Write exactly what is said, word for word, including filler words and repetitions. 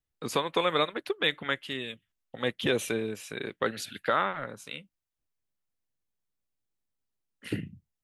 Eu só não tô lembrando muito bem como é que, como é que é. Você você pode me explicar, assim?